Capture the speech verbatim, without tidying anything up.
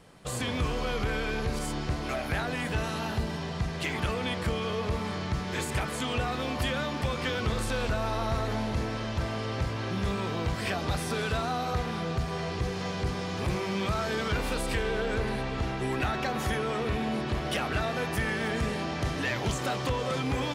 Si no me ves, no es realidad. Qué irónico, descapsulado un tiempo que no será. No, jamás será. Hay veces que una canción que habla de ti le gusta a todo el mundo.